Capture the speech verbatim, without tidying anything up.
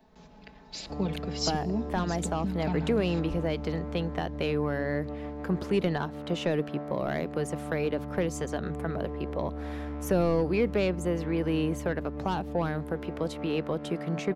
Сколько всего? But found myself never doing because I didn't think that they were complete enough to show to people, or I was afraid of criticism from other people. So Weird Babes is really sort of a platform for people to be able to contribute